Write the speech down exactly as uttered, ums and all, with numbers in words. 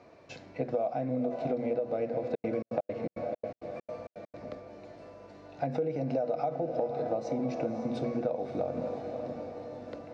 etwa hundert Kilometer weit auf der Ebene reichen. Ein völlig entleerter Akku braucht etwa sieben Stunden zum Wiederaufladen.